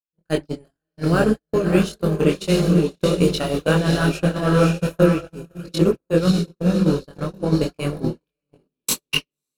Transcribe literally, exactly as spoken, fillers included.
Kagina niwe rukuru rw'ekitongole ky'enguuto ekya Uganda National Roads Authority ekirikukorera omu kuhumuza n'okwombeka enguuto.